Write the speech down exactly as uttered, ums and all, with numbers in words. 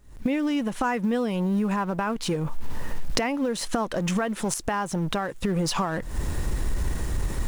merely the five million you have about you. Danglars felt a dreadful spasm dart through his heart.